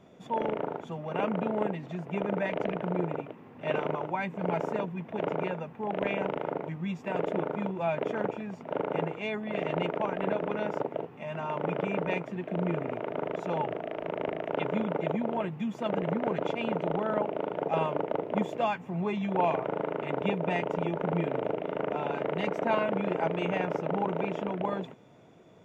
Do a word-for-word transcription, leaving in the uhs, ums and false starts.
household. So what I'm doing is just giving back to the community. And uh, my wife and myself, we put together a program. We reached out to a few uh, churches in the area, and they partnered up with us, and uh, we gave back to the community. So if you if you want to do something, if you want to change the world, um, you start from where you are and give back to your community. Uh, next time, you, I may have some motivational words.